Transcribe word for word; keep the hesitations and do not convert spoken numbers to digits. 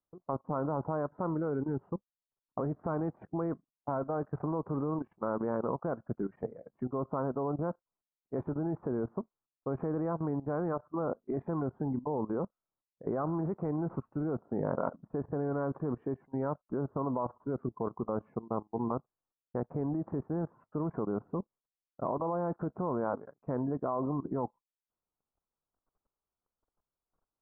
Hastanede hata yapsan bile öğreniyorsun. Ama hiç sahneye çıkmayıp perde arkasında oturduğunu düşün abi, yani o kadar kötü bir şey yani. Çünkü o sahnede olunca yaşadığını hissediyorsun. Sonra şeyleri yapmayınca yani aslında yaşamıyorsun gibi oluyor. E, yapmayınca kendini susturuyorsun yani. Bir ses seni yöneltiyor, bir şey şunu yap diyor. Sonra bastırıyorsun korkudan, şundan bundan. Yani kendi sesini susturmuş oluyorsun. E, o da bayağı kötü oluyor yani. Kendilik algın yok.